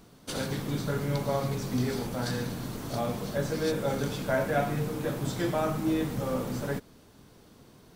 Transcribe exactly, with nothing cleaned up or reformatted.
पुलिसकर्मियों का मिसबिहेव होता है, ऐसे में जब शिकायतें आती हैं तो क्या उसके बाद ये इस तरह